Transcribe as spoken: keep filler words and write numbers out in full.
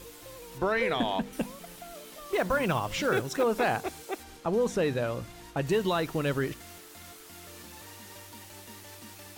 Brain off. Yeah, brain off. Sure, let's go with that. I will say, though, I did like whenever it